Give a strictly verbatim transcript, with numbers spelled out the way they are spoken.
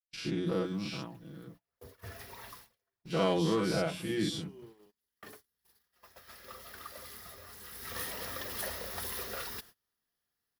Chega no chão. Já usou já fiz.